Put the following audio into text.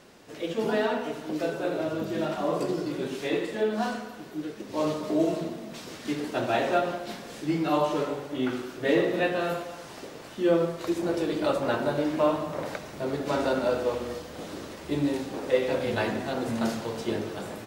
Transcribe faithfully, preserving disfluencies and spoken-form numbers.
Das Echowerk, das dann also hier nach außen diese Stelltüren hat und oben geht es dann weiter. Es liegen auch schon die Wellenbretter. Hier ist natürlich auseinanderlegbar, damit man dann also in den L K W rein kann und transportieren kann.